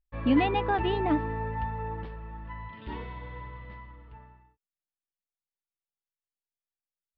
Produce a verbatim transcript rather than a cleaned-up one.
夢猫ヴィーナス。